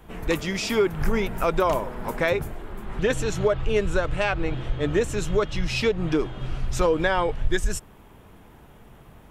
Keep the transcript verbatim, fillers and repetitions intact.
that you should greet a dog, okay? This is what ends up happening, and this is what you shouldn't do. So now, this is